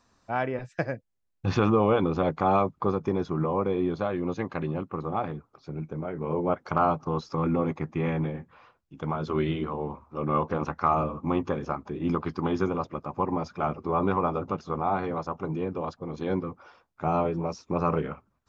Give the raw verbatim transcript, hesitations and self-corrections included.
varias. Eso es lo bueno, o sea, cada cosa tiene su lore y, o sea, y uno se encariña del personaje. Pues en el tema de God of War, Kratos, todo el lore que tiene, el tema de su hijo, lo nuevo que han sacado, muy interesante. Y lo que tú me dices de las plataformas, claro, tú vas mejorando el personaje, vas aprendiendo, vas conociendo cada vez más, más arriba.